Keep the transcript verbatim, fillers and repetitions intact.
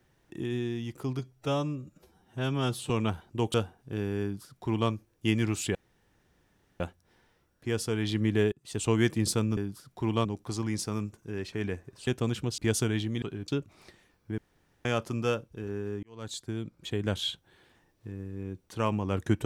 e, yıkıldıktan hemen sonra doksan'da e, kurulan yeni Rusya piyasa rejimiyle işte Sovyet insanının e, kurulan o Kızıl İnsan'ın e, şeyle şey tanışması, piyasa rejimiyle e, ve hayatında e, yol açtığı şeyler, e, travmalar, kötü